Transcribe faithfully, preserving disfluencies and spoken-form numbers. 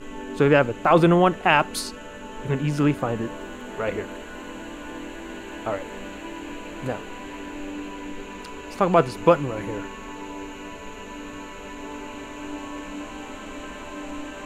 So if you have a thousand and one apps, you can easily find it right here. All right. Now, let's talk about this button right here.